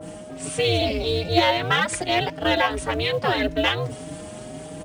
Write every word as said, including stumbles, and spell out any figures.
Sí, y, y además el relanzamiento del plan